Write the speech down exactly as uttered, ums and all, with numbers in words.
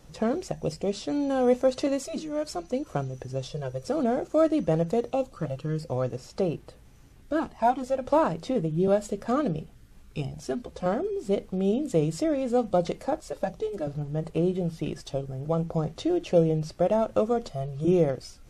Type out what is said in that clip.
Term sequestration uh, refers to the seizure of something from the possession of its owner for the benefit of creditors or the state. But how does it apply to the U S economy? In simple terms, it means a series of budget cuts affecting government agencies totaling one point two trillion dollars spread out over ten years.